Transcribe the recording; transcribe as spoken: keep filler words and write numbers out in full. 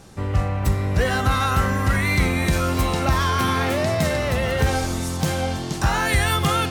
Then I